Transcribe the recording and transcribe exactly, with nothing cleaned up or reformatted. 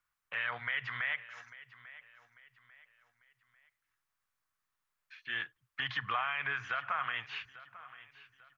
É o Mad Max. Peaky Blinders, exatamente.